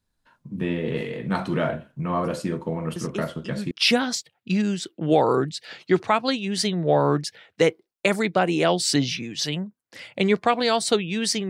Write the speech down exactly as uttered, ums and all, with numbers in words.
de natural, no habrá sido como Because nuestro if caso, que ha you sido. just use words, you're probably using words that everybody else is using, and you're probably also using